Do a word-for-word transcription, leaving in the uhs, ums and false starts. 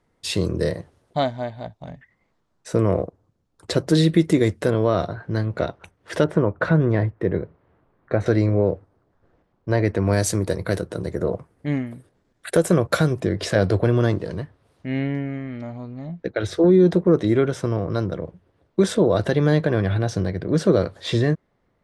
シーンで、はいはいはいはい。その、チャット ジーピーティー が言ったのは、なんか、二つの缶に入ってるガソリンを投げて燃やすみたいに書いてあったんだけど、うん。二つの缶っていう記載はどこにもないんだよね。うーん、なるほどね。だからそういうところでいろいろその、なんだろう、嘘を当たり前かのように話すんだけど、嘘が自然